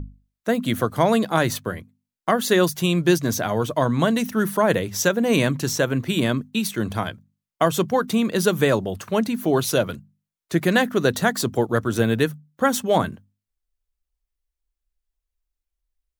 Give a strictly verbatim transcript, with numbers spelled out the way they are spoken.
Thank you for calling iSpring. Our sales team business hours are Monday through Friday, seven a.m. to seven p.m. Eastern Time. Our support team is available twenty-four seven. To connect with a tech support representative, press one.